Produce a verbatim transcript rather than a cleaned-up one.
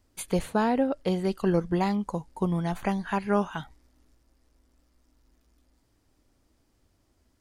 Este faro es de color blanco con una franja roja.